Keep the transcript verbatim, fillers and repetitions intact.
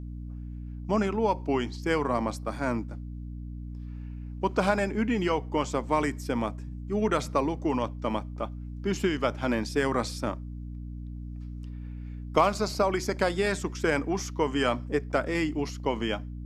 Moni luopui seuraamasta häntä. Mutta hänen ydinjoukkoonsa valitsemat, Juudasta lukuun ottamatta, pysyivät hänen seurassaan. Kansassa oli sekä Jeesukseen uskovia että ei-uskovia,